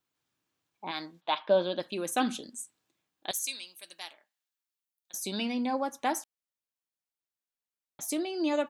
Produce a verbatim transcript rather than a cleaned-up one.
And that goes with a few assumptions. Assuming for the better. Assuming they know what's best. Assuming the other